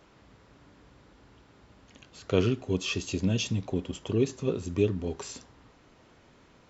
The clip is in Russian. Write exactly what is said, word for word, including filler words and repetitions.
скажи код шестизначный код устройства sberbox